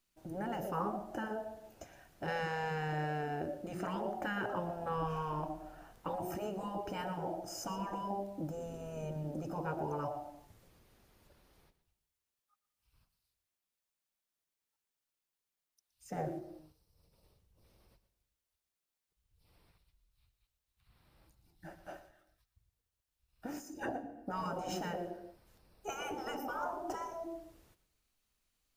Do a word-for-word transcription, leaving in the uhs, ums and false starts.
un elefante eh, di fronte a un, a un frigo pieno solo di, di Coca-Cola. Sì. No, dice elefante.